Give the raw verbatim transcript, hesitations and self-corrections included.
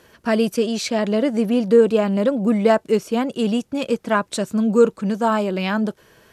Polisiya işgärleri zibil dörýänleriň güllläp ösýän elitni etrapçasynyň görküni zaýylaýandyk.